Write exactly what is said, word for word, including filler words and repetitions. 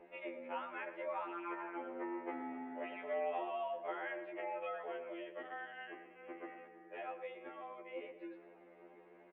Come as you are. We will all burn together when we burn. There'll be no need to